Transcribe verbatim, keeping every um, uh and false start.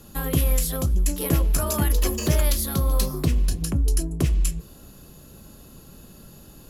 Quiero probar tu beso.